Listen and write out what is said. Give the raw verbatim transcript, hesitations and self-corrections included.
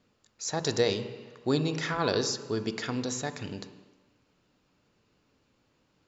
Saturday, winning colors will become the second.